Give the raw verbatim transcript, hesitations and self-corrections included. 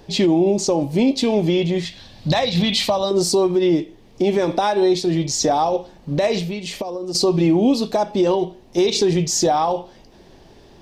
vinte e um, são vinte e um vídeos, dez vídeos falando sobre inventário extrajudicial, dez vídeos falando sobre uso capião extrajudicial.